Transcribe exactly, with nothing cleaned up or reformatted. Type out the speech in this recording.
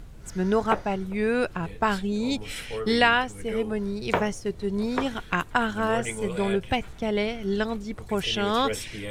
n'aura pas lieu à Paris. La cérémonie va se tenir à Arras, dans le Pas-de-Calais, lundi prochain.